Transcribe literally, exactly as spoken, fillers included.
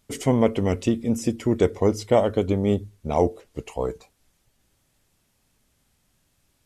vom Mathematikinstitut der Polska Akademie Nauk betreut.